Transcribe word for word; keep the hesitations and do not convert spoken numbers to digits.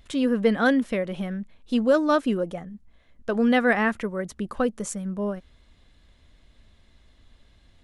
After you have been unfair to him, he will love you again, but will never afterwards be quite the same boy.